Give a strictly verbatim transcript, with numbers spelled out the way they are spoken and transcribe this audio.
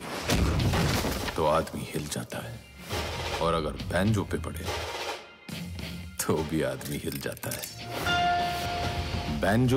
तो आदमी हिल जाता है, और अगर बैंजो पे पड़े तो भी आदमी हिल जाता है। बैंजो